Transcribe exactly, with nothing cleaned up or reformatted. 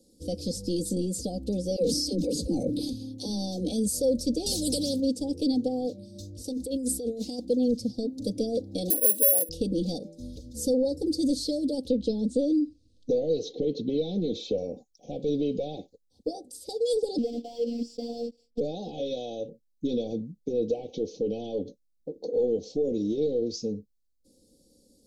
infectious disease doctors. They are super smart. Um, and so today we're going to be talking about some things that are happening to help the gut and our overall kidney health. So welcome to the show, Doctor Johnson. Larry, it's great to be on your show. Happy to be back. Well, tell me a little bit about yourself. Well, I, uh, you know, I've been a doctor for now over forty years, and